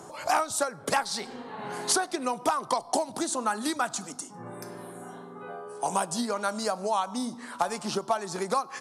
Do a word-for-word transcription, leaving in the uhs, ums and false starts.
Un seul berger. Ceux qui n'ont pas encore compris sont dans l'immaturité. On m'a dit, un ami à moi, ami avec qui je parle et je rigole,